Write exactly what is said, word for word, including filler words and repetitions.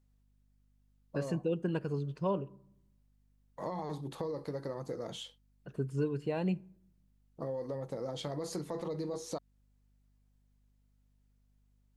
بس انت اه. قلت انك هتظبطها لي. اه هظبطها لك كده كده ما تقلقش. هتتظبط يعني؟ اه والله ما تقلقش، انا بس الفترة دي بس